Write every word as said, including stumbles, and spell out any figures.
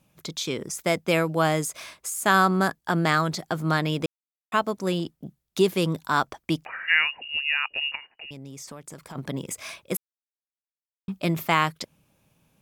to choose, that there was some amount of money that probably giving up because in these sorts of companies. It's, in fact,